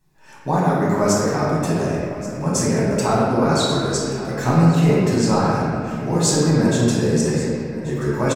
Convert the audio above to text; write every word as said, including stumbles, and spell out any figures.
Why not request a copy today? Once again, the title of the last word is The Coming King to Zion, or simply mention today's date. You can request